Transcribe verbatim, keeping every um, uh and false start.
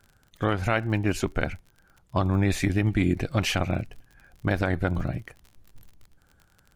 Roedd rhaid mynd i'r swper, ond wnes i ddim byd ond siarad, meddai fy ngwraig.